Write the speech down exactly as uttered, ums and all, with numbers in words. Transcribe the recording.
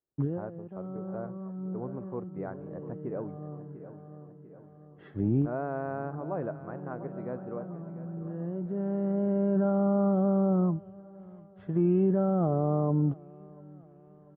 امتحانات ومش عارف ايه وبتاع. كنت مدمن فورت يعني لعبتها كتير قوي. شريك آه والله لا، مع انها جبت جهاز دلوقتي. جي رام شري رام